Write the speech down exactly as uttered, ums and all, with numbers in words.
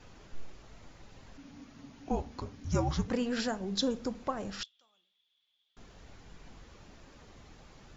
Okko, я уже приезжал, Джой тупая, что ли?